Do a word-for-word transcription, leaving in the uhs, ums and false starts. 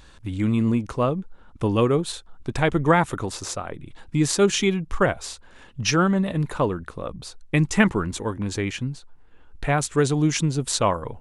the Union League Club, the Lotos, the Typographical Society, the Associated Press, German and colored clubs, and temperance organizations passed resolutions of sorrow